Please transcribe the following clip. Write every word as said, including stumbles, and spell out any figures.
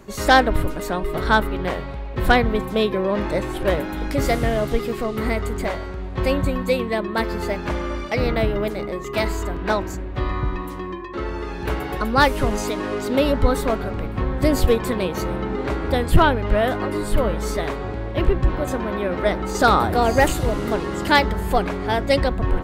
stand up for myself or have, you know, find with me you're on death row, because I know I'll pick you from head to toe. Ding ding ding, the match is ended, and you know you win it as guest and nonsense. I'm like John Cena, it's me your boy Swag Company. Didn't speak to Nancy. Don't try me, bro, I'll destroy you soon. Maybe because I'm when you're a red side. Gotta wrestle with money, it's kinda funny. I think up a